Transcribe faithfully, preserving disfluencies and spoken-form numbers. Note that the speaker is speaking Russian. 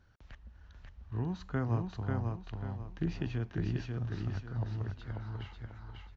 русское лото тысяча триста на кого тираж